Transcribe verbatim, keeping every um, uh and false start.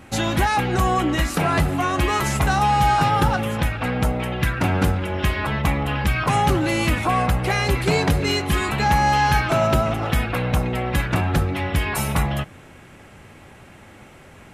Should have known this right from the start. Only hope can keep me together.